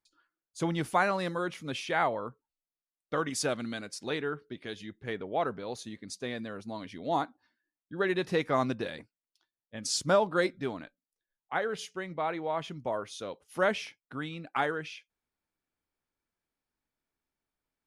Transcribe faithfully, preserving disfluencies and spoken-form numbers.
So when you finally emerge from the shower thirty-seven minutes later, because you pay the water bill so you can stay in there as long as you want, you're ready to take on the day and smell great doing it. Irish Spring Body Wash and Bar Soap. Fresh, green, Irish.